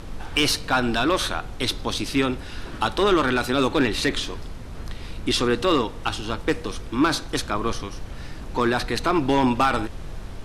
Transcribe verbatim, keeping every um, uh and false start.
escandalosa exposición a todo lo relacionado con el sexo y sobre todo a sus aspectos más escabrosos, con las que están bombardeando